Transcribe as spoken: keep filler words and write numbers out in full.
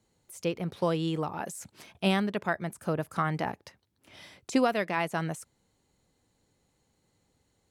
state employee laws, and the department's code of conduct. Two other guys on the